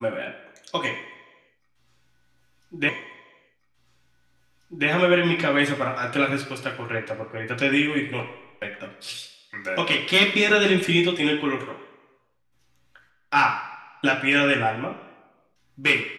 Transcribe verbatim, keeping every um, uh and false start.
Déjame ver. Ok. De, déjame ver en mi cabeza para darte la respuesta correcta, porque ahorita te digo y no correcta. Ok, ¿qué piedra del infinito tiene el color rojo? A, la piedra del alma. B,